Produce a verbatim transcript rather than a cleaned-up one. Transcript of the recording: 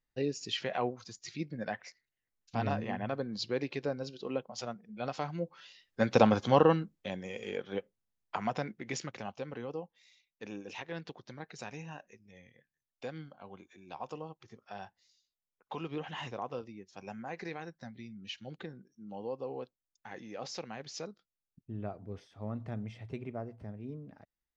زي استشفاء او تستفيد من الاكل. فانا يعني انا بالنسبه لي كده، الناس بتقول لك مثلا اللي انا فاهمه، ده انت لما تتمرن يعني الر- عامه جسمك لما بتعمل رياضه، ال- الحاجه اللي انت كنت مركز عليها ان الدم او ال- العضله بتبقى كله بيروح ناحيه العضله ديت. فلما اجري بعد التمرين مش ممكن الموضوع دوت يأثر معايا بالسلب؟ لا بص، هو انت مش هتجري بعد التمرين